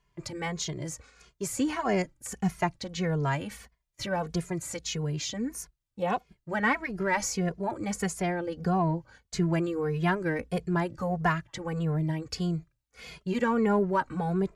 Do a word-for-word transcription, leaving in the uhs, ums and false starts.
to mention is, you see how it's affected your life throughout different situations? Yep. When I regress you, it won't necessarily go to when you were younger. It might go back to when you were nineteen. You don't know what moment